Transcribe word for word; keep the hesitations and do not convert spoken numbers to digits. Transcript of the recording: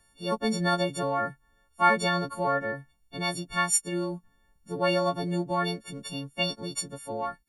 He opened another door, far down the corridor, and as he passed through, the wail of a newborn infant came faintly to the fore.